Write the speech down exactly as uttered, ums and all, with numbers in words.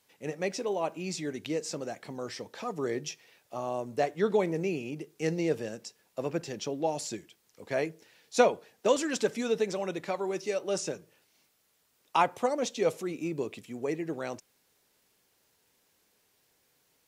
And it makes it a lot easier to get some of that commercial coverage um, that you're going to need in the event of a potential lawsuit, okay? So those are just a few of the things I wanted to cover with you. Listen, I promised you a free ebook if you waited around